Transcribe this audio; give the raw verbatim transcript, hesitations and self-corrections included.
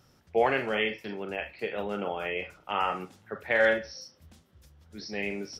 born and raised in Winnetka, Illinois. Um, her parents, whose names